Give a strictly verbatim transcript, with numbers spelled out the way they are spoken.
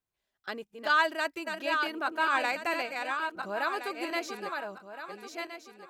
आनी काल रातीं गेटीर म्हाका आडायताले, घरा वचूंक दिनाशिल्ले.